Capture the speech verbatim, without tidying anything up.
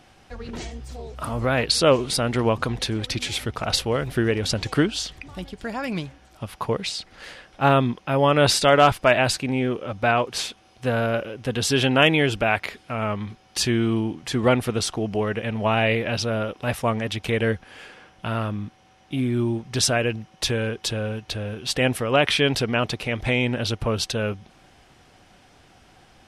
All right. So, Sandra, welcome to Teachers for Class four and Free Radio Santa Cruz. Thank you for having me. Of course. Um, I want to start off by asking you about the the decision nine years back um, to to run for the school board, and why, as a lifelong educator, um, you decided to, to to stand for election, to mount a campaign, as opposed to